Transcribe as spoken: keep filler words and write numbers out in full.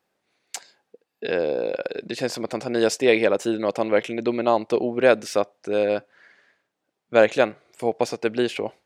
eh, det känns som att han tar nya steg hela tiden och att han verkligen är dominant och orädd, så att eh, verkligen får hoppas att det blir så.